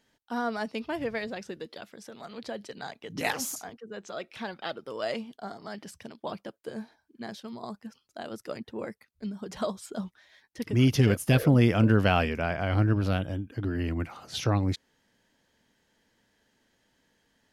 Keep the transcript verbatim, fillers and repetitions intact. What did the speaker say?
Um, I think my favorite is actually the Jefferson one, which I did not get to. Yes. Because uh, that's like kind of out of the way. Um, I just kind of walked up the National Mall because I was going to work in the hotel, so took a Me too. It's definitely through. undervalued. I, I one hundred percent agree and would strongly